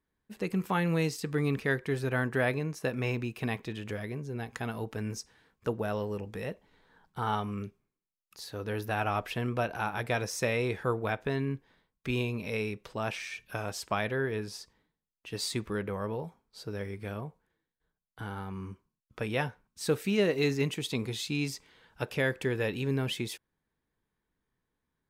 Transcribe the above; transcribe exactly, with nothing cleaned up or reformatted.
If they can find ways to bring in characters that aren't dragons that may be connected to dragons, and that kind of opens the well a little bit. Um, so there's that option. But uh, I gotta say, her weapon being a plush uh, spider is just super adorable. So there you go. Um, but yeah, Sophia is interesting because she's a character that, even though she's